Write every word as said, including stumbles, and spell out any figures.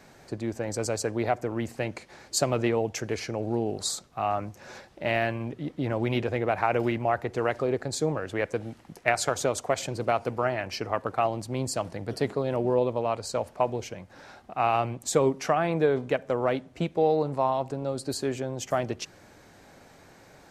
to do things. As I said, we have to rethink some of the old traditional rules. Um, and, you know, we need to think about how do we market directly to consumers. We have to ask ourselves questions about the brand. Should HarperCollins mean something, particularly in a world of a lot of self-publishing? Um, so trying to get the right people involved in those decisions, trying to